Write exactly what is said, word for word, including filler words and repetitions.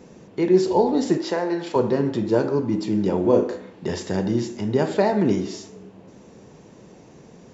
It is always a challenge for them to juggle between their work, their studies, and their families.